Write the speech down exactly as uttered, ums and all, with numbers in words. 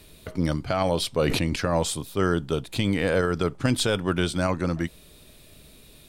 Buckingham Palace by King Charles the Third that King or that Prince Edward is now going to be